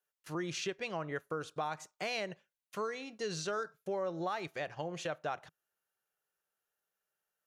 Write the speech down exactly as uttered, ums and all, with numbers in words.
free shipping on your first box, and free dessert for life at home chef dot com.